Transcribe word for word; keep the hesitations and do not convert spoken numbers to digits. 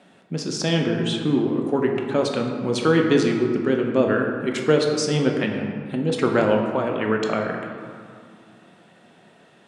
Missus Sanders, who, according to custom, was very busy with the bread and butter, expressed the same opinion, and Mister Rattle quietly retired.